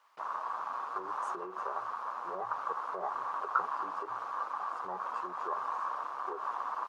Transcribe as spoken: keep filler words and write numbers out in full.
Weeks later, Moore performed the completed "Smoke Two Joints" with